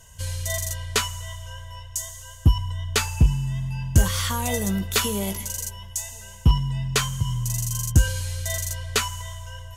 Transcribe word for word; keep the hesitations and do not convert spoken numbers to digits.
The Harlem Kid.